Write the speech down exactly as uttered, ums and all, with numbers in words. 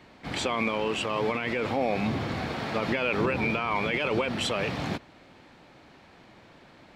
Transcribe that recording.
On those uh, when I get home. I've got it written down. They got a website.